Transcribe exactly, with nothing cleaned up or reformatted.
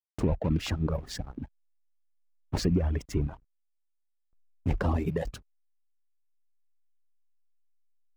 wako wameshangaa sana. Usijali tena. Ni kawaida tu.